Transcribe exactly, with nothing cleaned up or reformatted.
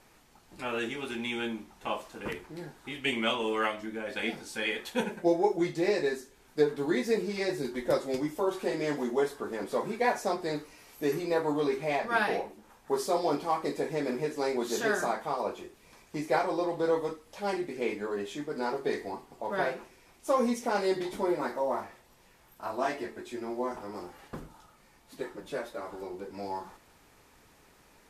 Uh, he wasn't even tough today. Yeah. He's being mellow around you guys. I hate yeah. to say it. Well, what we did is, the, the reason he is is because when we first came in, we whispered him. So he got something that he never really had right. before, with someone talking to him in his language and sure. his psychology. He's got a little bit of a tiny behavior issue, but not a big one. Okay, right. So he's kind of in between, like, oh, I, I like it, but you know what? I'm gonna stick my chest out a little bit more.